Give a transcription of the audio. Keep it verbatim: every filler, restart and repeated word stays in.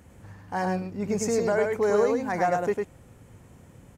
And you can see it very clearly. I got a fish